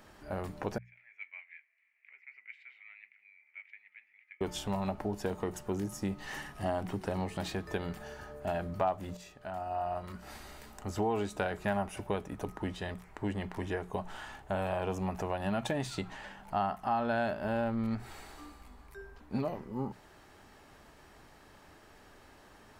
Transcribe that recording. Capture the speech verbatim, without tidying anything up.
potencjalnej zabawie. Powiedzmy sobie szczerze, no nie, raczej nie będzie nikt tego trzymał na półce jako ekspozycji. Tutaj można się tym bawić, złożyć tak jak ja na przykład i to pójdzie, później pójdzie jako rozmontowanie na części. Ale no